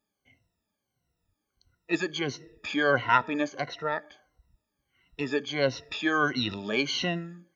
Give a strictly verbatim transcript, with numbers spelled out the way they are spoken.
Is it just pure happiness extract? Is it just pure elation?